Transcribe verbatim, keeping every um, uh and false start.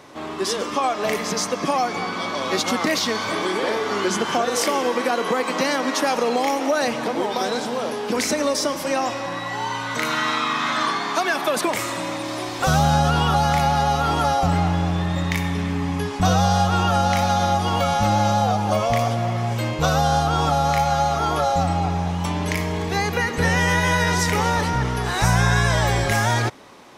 This is the part, ladies. This is the part. It's tradition. This is the part of the song where we got to break it down. We traveled a long way. Come on, might as well. Can we sing a little something for y'all? Help me out, fellas. Come on. Oh, oh, oh, oh, oh, oh, baby, that's what I like.